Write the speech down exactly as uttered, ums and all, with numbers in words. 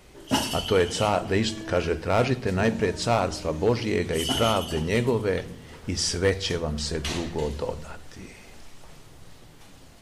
a to je car, da isto kaže, tražite najprije carstva Božijega i pravde njegove i sve će vam se drugo dodati.